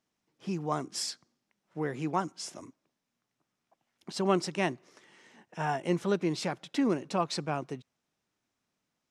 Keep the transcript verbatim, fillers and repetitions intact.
He wants where he wants them. So once again, uh, in Philippians chapter two, when it talks about the